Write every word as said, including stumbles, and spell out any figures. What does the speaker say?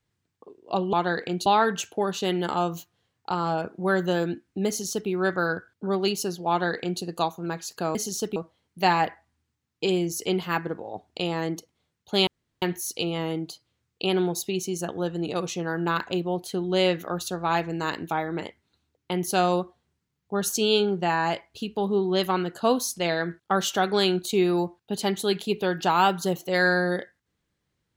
a water into a large portion of uh, where the Mississippi River releases water into the Gulf of Mexico, Mississippi, that is inhabitable, and plants and animal species that live in the ocean are not able to live or survive in that environment. And so we're seeing that people who live on the coast there are struggling to potentially keep their jobs if they're